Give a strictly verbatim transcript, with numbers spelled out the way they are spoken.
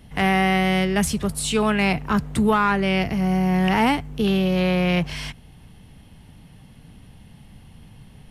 eh, la situazione attuale eh, è e